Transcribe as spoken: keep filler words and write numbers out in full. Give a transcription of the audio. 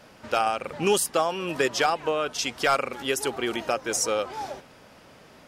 Dar nu stăm degeaba, ci chiar este o prioritate să